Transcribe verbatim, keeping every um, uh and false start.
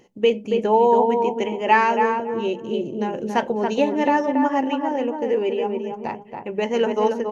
veintidós, veintitrés grados, y, y, no, o sea, como diez grados más arriba de lo que deberíamos estar, en vez de los doce,